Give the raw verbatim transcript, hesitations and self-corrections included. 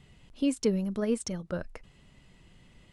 He's doing a Blaisdell book.